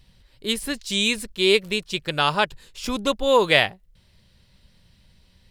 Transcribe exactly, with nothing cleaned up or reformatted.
इस चीज़केकै दी चिकनाह्ट शुद्ध भोग ऐ।